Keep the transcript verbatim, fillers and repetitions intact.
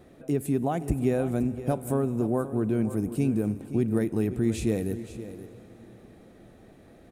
If you'd like to give and help further the work we're doing for the kingdom, we'd greatly appreciate it.